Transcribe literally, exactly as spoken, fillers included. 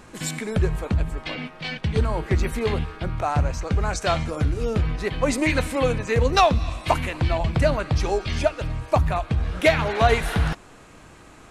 It screwed it for everybody. You know, because you feel embarrassed. Like when I start going, oh, he's making a fool of the table. No, I'm fucking not. I'm telling a joke. Shut the fuck up. Get a life.